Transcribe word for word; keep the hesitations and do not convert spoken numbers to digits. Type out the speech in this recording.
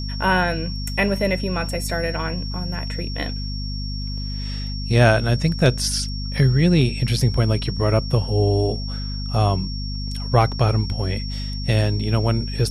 Um, and within a few months, I started on on that treatment. Yeah, and I think that's a really interesting point. Like you brought up the whole um, rock bottom point. And, you know, when